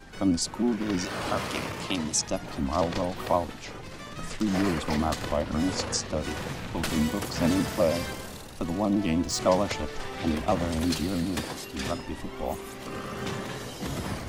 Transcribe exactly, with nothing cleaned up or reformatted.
from the school days at Hartford came the step to Marlborough College. The three years were marked by earnest study, both in books and in play. For the one gained a scholarship, and the other endearing interest in rugby football.